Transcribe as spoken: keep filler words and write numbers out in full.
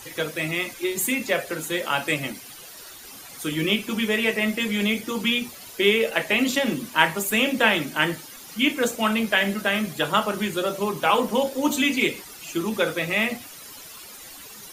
करते हैं, इसी चैप्टर से आते हैं। So you need to be very attentive, you need to be pay attention at the same time and keep responding time to time. जहां पर भी जरूरत हो, डाउट हो, पूछ लीजिए। शुरू करते हैं